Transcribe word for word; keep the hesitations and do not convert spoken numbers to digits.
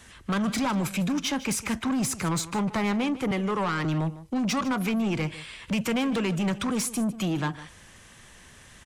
ma nutriamo fiducia che scaturiscano spontaneamente nel loro animo, un giorno a venire, ritenendole di natura istintiva,